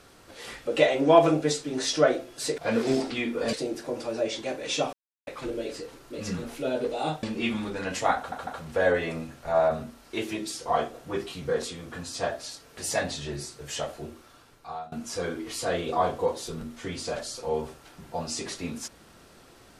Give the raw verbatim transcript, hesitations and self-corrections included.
But getting, rather than just being straight, six and all you uh, to quantization, get a bit of shuffle, it kind of makes it makes mm. it kind of flow a bit better. Even within a track, varying. Um, if it's like with Cubase, you can set percentages of shuffle. Um, so say I've got some presets of on sixteenths.